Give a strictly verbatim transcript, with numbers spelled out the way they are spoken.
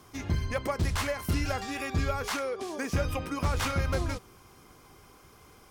Y'a pas d'éclaircie, l'avenir est nuageux. Les jeunes sont plus rageux et même le